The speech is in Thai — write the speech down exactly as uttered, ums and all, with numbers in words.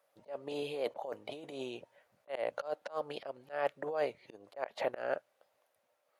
จะมีเหตุผลที่ดีแต่ก็ต้องมีอำนาจด้วยถึงจะชนะ